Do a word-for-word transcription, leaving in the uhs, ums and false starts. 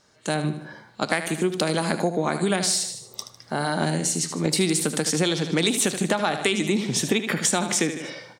aga äkki krüpto ei lähe kogu aeg üles, siis kui meid süüdistatakse selles, et me lihtsalt ei taha, et teised inimesed rikkaks saaksid,